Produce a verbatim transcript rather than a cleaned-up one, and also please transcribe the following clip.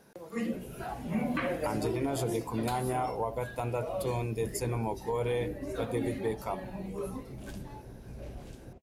Angelina Jolie ku mwanya wa gatandatu ndetse n'umugore we David Beckham